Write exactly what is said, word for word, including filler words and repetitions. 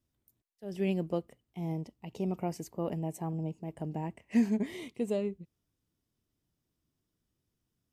So I was reading a book and I came across this quote, and that's how I'm gonna make my comeback. Because I